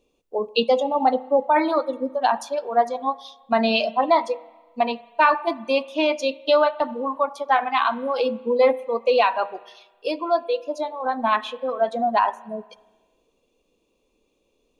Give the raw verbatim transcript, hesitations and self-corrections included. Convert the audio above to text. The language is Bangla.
এটা যেন মানে প্রপারলি ওদের ভিতরে আছে, ওরা যেন মানে হয় না যে মানে কাউকে দেখে যে কেউ একটা ভুল করছে তার মানে আমিও এই ভুলের ফ্লোতেই আগাবো, এগুলো দেখে যেন ওরা না শিখে, ওরা যেন রাজনৈতিক